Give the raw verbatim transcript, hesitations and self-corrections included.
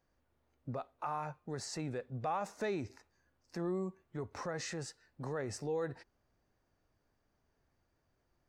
but I receive it by faith through your precious grace. Lord,